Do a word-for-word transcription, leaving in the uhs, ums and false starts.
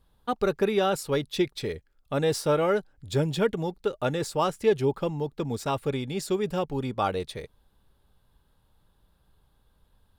આ પ્રક્રિયા સ્વૈચ્છિક છે અને સરળ, ઝંઝટ મુક્ત અને સ્વાસ્થ્ય જોખમ મુક્ત મુસાફરીની સુવિધા પૂરી પાડે છે.